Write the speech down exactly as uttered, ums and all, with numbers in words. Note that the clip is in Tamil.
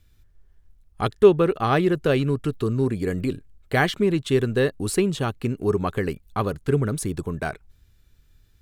அக்டோபர் ஆயிரத்து ஐநூற்று தொண்ணூறு இரண்டில் காஷ்மீரைச் சேர்ந்த உசைன் சாக்கின் ஒரு மகளை அவர் திருமணம் செய்து கொண்டார்.